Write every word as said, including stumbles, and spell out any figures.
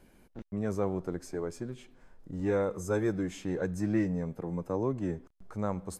Меня зовут Алексей Васильевич. Я заведующий отделением травматологии. К нам поступил